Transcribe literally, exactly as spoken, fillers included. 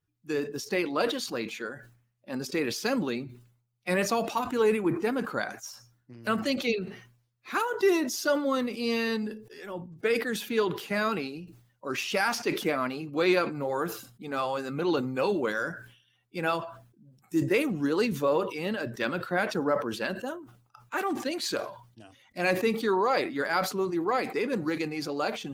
the, the state legislature and the state assembly, and it's all populated with Democrats. Mm. And I'm thinking, how did someone in, you know, Bakersfield County or Shasta County, way up north, you know, in the middle of nowhere, you know, did they really vote in a Democrat to represent them? I don't think so. No. And I think you're right. You're absolutely right. They've been rigging these elections